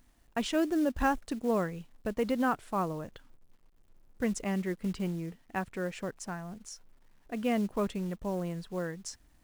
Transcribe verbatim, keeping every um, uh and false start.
I showed them the path to glory, but they did not follow it," Prince Andrew continued, after a short silence, again quoting Napoleon's words.